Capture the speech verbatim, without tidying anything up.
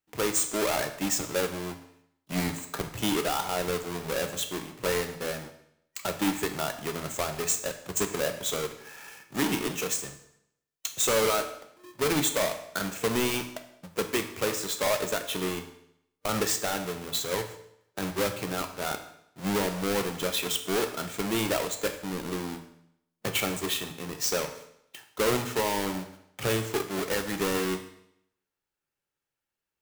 played sport at a decent level, you've competed at a high level in whatever sport you play in, then I do think that you're going to find this particular episode really interesting. So, like, where do we start? And for me, the big place to start is actually understanding yourself and working out that you are more than just your sport. And for me, that was definitely a transition in itself. Going from playing football every day,